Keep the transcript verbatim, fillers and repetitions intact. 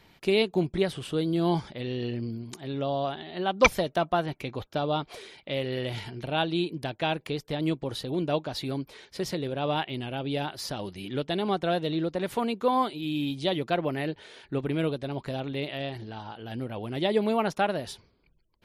que cumplía su sueño el, en, lo, en las doce etapas que costaba el Rally Dakar, que este año por segunda ocasión se celebraba en Arabia Saudí. Lo tenemos a través del hilo telefónico y Yayo Carbonell, lo primero que tenemos que darle es la, la enhorabuena. Yayo, muy buenas tardes.